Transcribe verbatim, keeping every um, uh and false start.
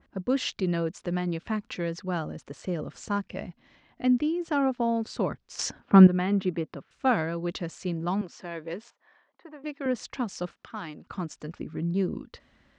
A bush denotes the manufacture as well as the sale of sake, and these are of all sorts, from the mangy bit of fir which has seen long service to the vigorous truss of pine constantly renewed.